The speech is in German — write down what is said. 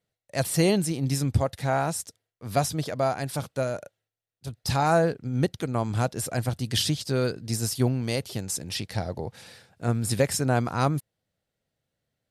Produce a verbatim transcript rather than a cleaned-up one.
erzählen sie in diesem Podcast. Was mich aber einfach da total mitgenommen hat, ist einfach die Geschichte dieses jungen Mädchens in Chicago. Ähm, sie wächst in einem armen